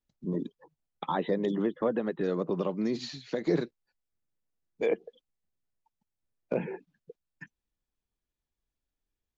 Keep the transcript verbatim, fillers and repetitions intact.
عشان البس هدى ما ت- ما تضربنيش، فاكر؟